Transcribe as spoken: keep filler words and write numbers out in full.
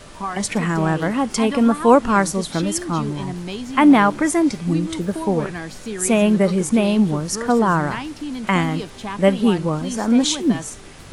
Master, however, had taken the four parcels from his comrade, and now presented him to the four, saying that his name was Kalara, and that he was a machinist.